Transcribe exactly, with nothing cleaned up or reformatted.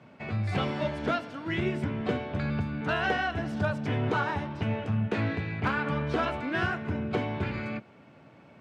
Some folks trust reason, others trust in light.